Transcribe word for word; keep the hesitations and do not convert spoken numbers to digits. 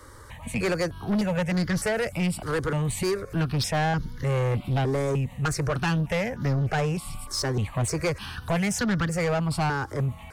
Así que lo que único que tiene que hacer es reproducir lo que ya eh, la ley más importante de un país ya dijo. Así que con eso me parece que vamos a... Eh,